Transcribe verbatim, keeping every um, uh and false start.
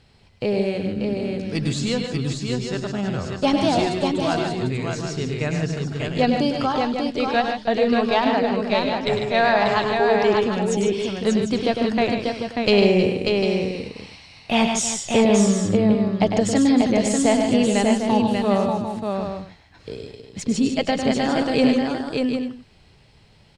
Men du siger, du siger, sæt dig ringerne op. Jamen det er jeg, jamen det er jeg. Så siger vi gerne, at det er konkret. Jamen det er godt, jamen det er godt, og det må gerne være konkret. Det kræver, at jeg har en god idé, kan man sige. Det bliver konkret. At der simpelthen bliver sat en eller anden form for, hvad skal man sige, at der bliver lavet en